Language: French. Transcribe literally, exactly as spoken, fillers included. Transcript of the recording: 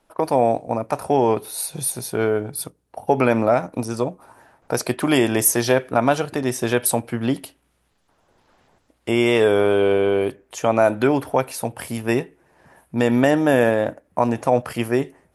Par contre, on on n'a pas trop ce, ce, ce- ce problème-là, disons, parce que tous les, les cégeps, la majorité des cégeps sont publics et euh, tu en as deux ou trois qui sont privés. Mais même euh, en étant privé,